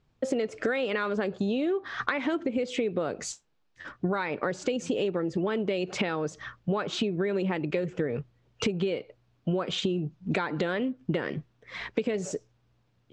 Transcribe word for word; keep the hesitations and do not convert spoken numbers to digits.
and it's great. And I was like, you, I hope the history books, right, or Stacey Abrams one day tells what she really had to go through to get what she got done, done. Because